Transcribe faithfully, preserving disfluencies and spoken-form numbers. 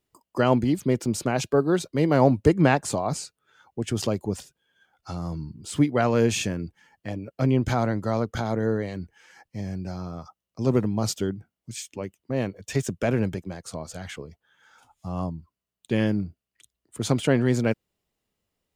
ground beef, made some smash burgers, made my own Big Mac sauce, which was like with um, sweet relish and and onion powder and garlic powder and and uh, a little bit of mustard, which like, man, it tasted better than Big Mac sauce actually. Um, then for some strange reason, I